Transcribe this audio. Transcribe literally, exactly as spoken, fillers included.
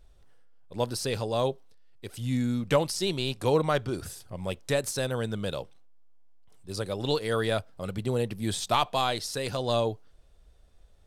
I'd love to say hello. If you don't see me, go to my booth. I'm like dead center in the middle. There's like a little area. I'm going to be doing interviews. Stop by, say hello.